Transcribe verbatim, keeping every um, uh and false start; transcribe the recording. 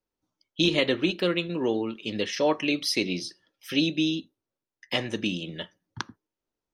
He had a recurring role in the short-lived series "Freebie and the Bean".